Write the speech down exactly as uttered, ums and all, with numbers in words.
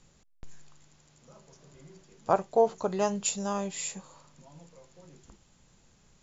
парковка для начинающих